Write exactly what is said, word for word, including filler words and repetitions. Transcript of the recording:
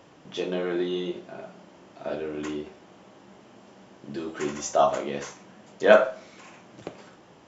generally uh, I don't really do crazy stuff, I guess. Yep.